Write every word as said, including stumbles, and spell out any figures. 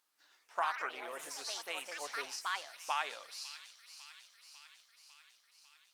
property or his estate or his bios.